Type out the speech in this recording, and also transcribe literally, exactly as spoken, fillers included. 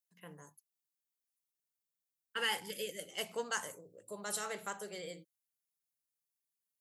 Che è andato. Vabbè, è, è comba- combaciava il fatto che